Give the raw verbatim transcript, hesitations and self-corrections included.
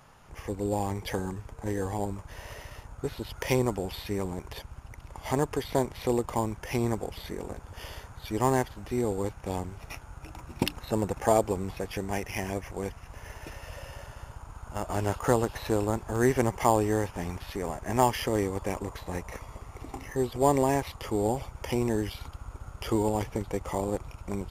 for the long term of your home. This is paintable sealant, one hundred percent silicone paintable sealant, so you don't have to deal with um, some of the problems that you might have with uh, an acrylic sealant or even a polyurethane sealant, and I'll show you what that looks like. Here's one last tool, painter's tool I think they call it, and